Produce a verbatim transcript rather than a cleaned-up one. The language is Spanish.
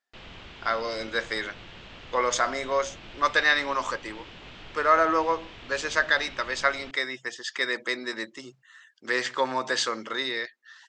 Es decir, con los amigos no tenía ningún objetivo. Pero ahora luego ves esa carita, ves a alguien que dices, es que depende de ti. Ves cómo te sonríe,